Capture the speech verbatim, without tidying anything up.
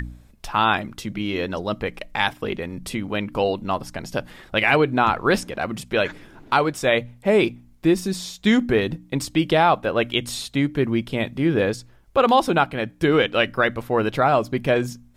time to be an Olympic athlete and to win gold and all this kind of stuff. Like, I would not risk it. I would just be like, I would say, hey, this is stupid, and speak out that, like, it's stupid, we can't do this. But I'm also not going to do it, like, right before the trials, because